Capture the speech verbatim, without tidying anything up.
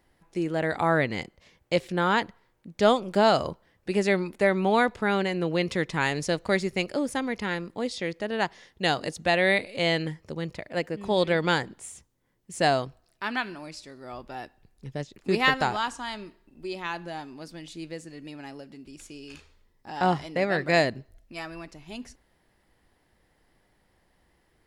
the letter R in it. If not, don't go, because they're they're more prone in the winter time. So of course you think, oh, summertime, oysters, da da da. No, it's better in the winter, like the mm-hmm. colder months. So I'm not an oyster girl, but if that's food we had the last time we had them was when she visited me when I lived in D C. Uh, oh, in they November. Were good. Yeah, we went to Hank's.